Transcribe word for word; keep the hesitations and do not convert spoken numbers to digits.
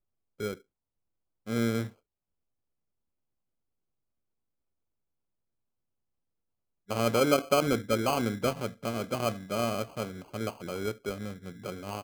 إمم. ما باقول لك تعال نتدلّعها من دهب، ده دهب ده أسهل محل حلويات تعمل متدلّعة.